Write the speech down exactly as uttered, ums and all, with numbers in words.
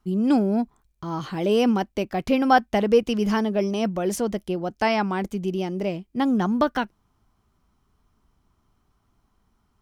ಇನ್ನೂ ಆ ಹಳೇ ಮತ್ತೆ ಕಠಿಣ್ವಾದ್ ತರಬೇತಿ ವಿಧಾನಗಳ್ನೇ ಬಳಸೋದಕ್ಕೆ ಒತ್ತಾಯ ಮಾಡ್ತಿದೀರಿ ಅಂದ್ರೆ ನಂಗ್ ನಂಬಕ್ ಆಗ್ತಿಲ್ಲ.